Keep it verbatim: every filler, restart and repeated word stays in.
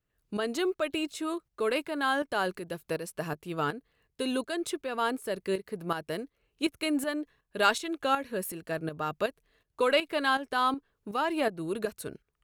منجم پٹی چھُ کوڈایہ کنال تالٗكہٕ دفترس تحت یِوان تہٕ لوٗکَن چھُ پٮ۪وان سرکٲری خدماتن یِتھ کٔنۍ زن راشن کارڈ حٲصِل کرنہٕ باپتھ کوڈایہ کنال تام واریاہ دوٗر گژھُن۔